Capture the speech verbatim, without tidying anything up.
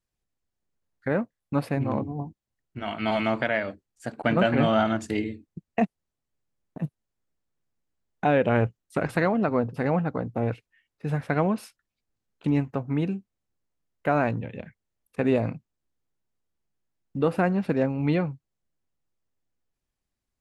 creo. No sé, no, Mm, no, No, no, no creo. Esas no cuentas creo. no dan así. A ver, a ver, sa- sacamos la cuenta, sacamos la cuenta, a ver. Si sa- sacamos quinientos mil cada año ya, serían dos años, serían un millón.